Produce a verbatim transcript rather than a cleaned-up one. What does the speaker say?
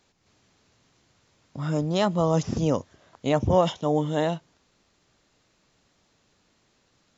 Уже не было сил, я просто уже...